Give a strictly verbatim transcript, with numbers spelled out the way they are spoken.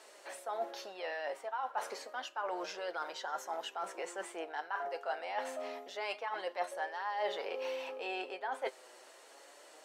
Son qui, euh, c'est rare parce que souvent je parle au jeu dans mes chansons. Je pense que ça, c'est ma marque de commerce. J'incarne le personnage et, et, et dans cette